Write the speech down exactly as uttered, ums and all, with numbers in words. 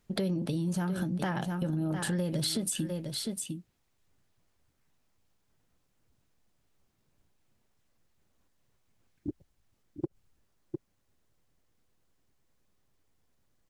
对你的影响很大，有没有之类的事情？之类的事情。